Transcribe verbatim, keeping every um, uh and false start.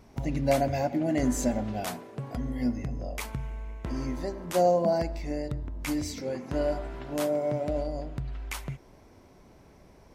Thinking that I'm happy when inside I'm not. I'm really alone. Even though I could destroy the world.